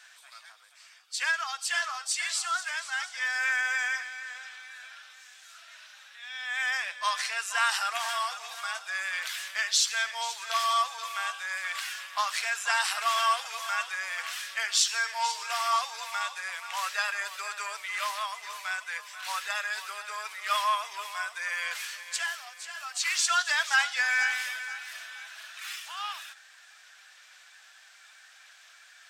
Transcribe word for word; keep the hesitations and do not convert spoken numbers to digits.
接到接到汽车在那个آخه زهرا اومده عشق مولا اومده آخه زهرا اومده عشق مولا اومده مادر دو دنیا اومده مادر دو دنیا اومده چرا چرا چی شده مگه